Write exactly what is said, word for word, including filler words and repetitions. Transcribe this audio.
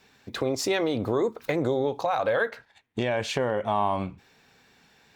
between C M E Group and Google Cloud. Eric? Yeah, sure. Um,